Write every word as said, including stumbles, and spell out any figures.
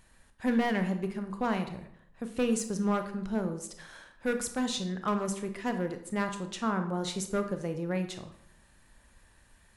Her manner had become quieter. Her face was more composed. Her expression almost recovered its natural charm while she spoke of Lady Rachel.